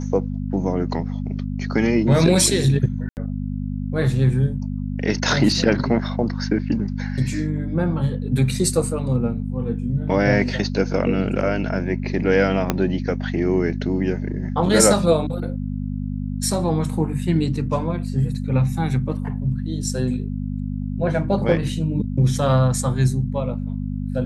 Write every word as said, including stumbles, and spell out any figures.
fois pour pouvoir le comprendre. Tu connais Ouais, moi aussi, je Inception? l'ai vu. Ouais, je l'ai vu. Et t'as Un réussi à le film comprendre, ce film? du même ré- de Christopher Nolan. Voilà, du même Ouais, Christopher réalisateur. Nolan avec Leonardo DiCaprio et tout. Il y avait En une vrai, belle ça affaire. va. Moi, ça va. Moi, je trouve le film il était pas mal. C'est juste que la fin, j'ai pas trop compris. Ça, moi, j'aime pas trop les Ouais. films où, où ça, ça résout pas la fin. Ça